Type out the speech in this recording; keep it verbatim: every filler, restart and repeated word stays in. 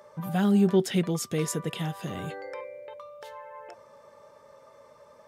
valuable table space at the cafe.